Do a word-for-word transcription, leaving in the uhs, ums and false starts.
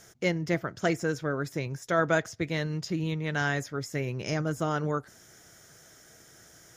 in different places where we're seeing Starbucks begin to unionize. We're seeing Amazon work